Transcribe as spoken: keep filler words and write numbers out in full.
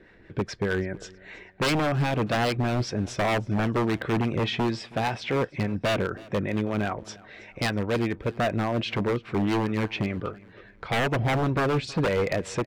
experience. They know how to diagnose and solve member recruiting issues faster and better than anyone else, and they're ready to put that knowledge to work for you and your chamber. Call the Holman Brothers today at six